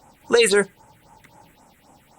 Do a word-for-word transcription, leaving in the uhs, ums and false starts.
Laser.